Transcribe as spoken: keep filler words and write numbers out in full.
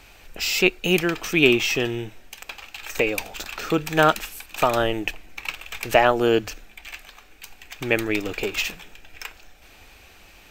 shader creation failed. Could not find valid memory location.